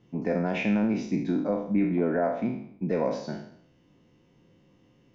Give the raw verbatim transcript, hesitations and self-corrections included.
International Institute of Bibliography de Boston.